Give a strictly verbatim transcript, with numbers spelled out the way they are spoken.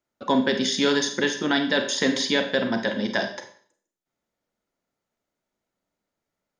competició després d'un any d'absència per maternitat.